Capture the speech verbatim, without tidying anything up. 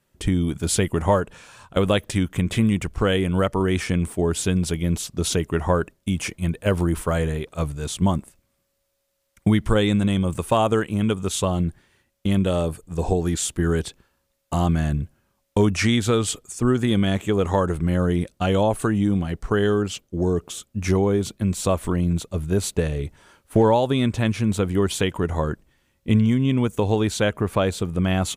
to the Sacred Heart. I would like to continue to pray in reparation for sins against the Sacred Heart each and every Friday of this month. We pray in the name of the Father, and of the Son, and of the Holy Spirit. Amen. O Jesus, through the Immaculate Heart of Mary, I offer you my prayers, works, joys, and sufferings of this day, for all the intentions of your Sacred Heart, in union with the holy sacrifice of the Mass